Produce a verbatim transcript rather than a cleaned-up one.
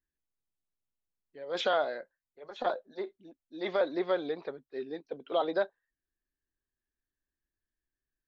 يا باشا، يا باشا لي- ليفا ليفا اللي انت بت... اللي انت بتقول عليه ده.